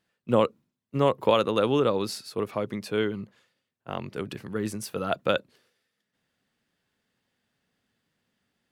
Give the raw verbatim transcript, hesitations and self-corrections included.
not not quite at the level that I was sort of hoping to, and um, there were different reasons for that. But